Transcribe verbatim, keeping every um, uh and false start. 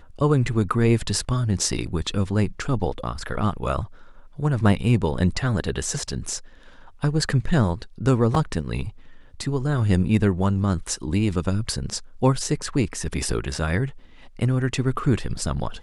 Owing to a grave despondency which of late troubled Oscar Otwell, one of my able and talented assistants, I was compelled, though reluctantly, to allow him either one month's leave of absence or six weeks if he so desired, in order to recruit him somewhat.